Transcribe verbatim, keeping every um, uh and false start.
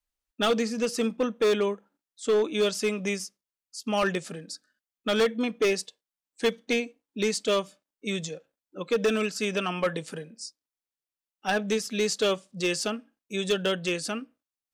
Now this is the simple payload, so you are seeing this small difference. Now let me paste fifty list of user. Okay, then we'll see the number difference. I have this list of JSON, user.json.